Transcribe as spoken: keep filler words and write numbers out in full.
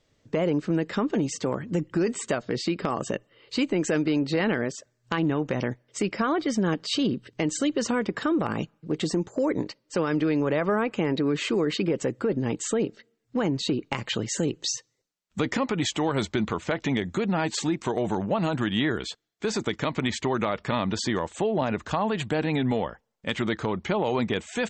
Bedding from the company store, the good stuff as she calls it. She thinks I'm being generous. I know better. See, college is not cheap, and sleep is hard to come by, which is important. So I'm doing whatever I can to assure she gets a good night's sleep, when she actually sleeps. The Company Store has been perfecting a good night's sleep for over one hundred years. Visit the company store dot com to see our full line of college bedding and more. Enter the code PILLOW and get fifty